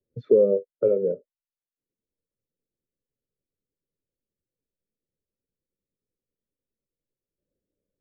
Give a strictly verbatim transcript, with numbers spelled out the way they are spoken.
soit à la mer.